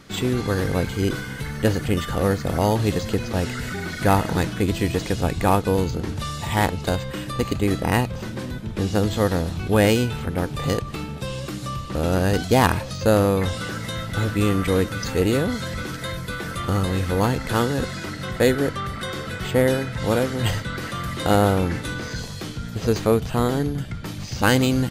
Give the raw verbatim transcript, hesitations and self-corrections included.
where like he doesn't change colors at all. He just gets like got like Pikachu just gets like goggles and hat and stuff. They could do that in some sort of way for Dark Pit. But yeah, so I hope you enjoyed this video. Uh, leave a like, comment, favorite, share, whatever. um, this is Photon signing